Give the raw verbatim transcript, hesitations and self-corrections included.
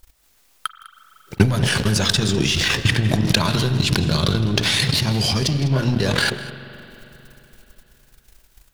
Man, man sagt ja so, ich, ich bin gut da drin, ich bin da drin und ich habe heute jemanden, der